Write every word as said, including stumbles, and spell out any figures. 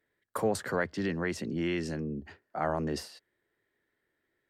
course corrected in recent years and are on this